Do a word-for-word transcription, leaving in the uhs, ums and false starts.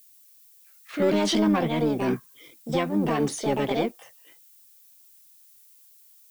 Floreix la margarida, hi ha abundància de gret,